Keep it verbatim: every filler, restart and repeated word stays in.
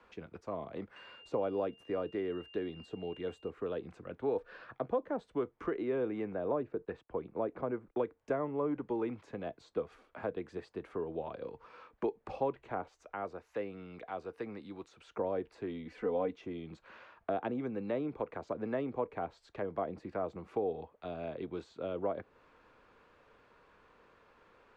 at the time, so I liked the idea of doing some audio stuff relating to Red Dwarf. And podcasts were pretty early in their life at this point. Like, kind of like downloadable internet stuff had existed for a while, but podcasts as a thing, as a thing that you would subscribe to through iTunes, uh, and even the name podcast, like the name podcasts came about in two thousand four. Uh, it was uh, right.